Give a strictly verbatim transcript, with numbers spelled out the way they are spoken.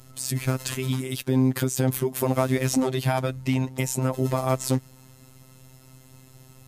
Psychiatrie. Ich bin Christian Pflug von Radio Essen und ich habe den Essener Oberarzt und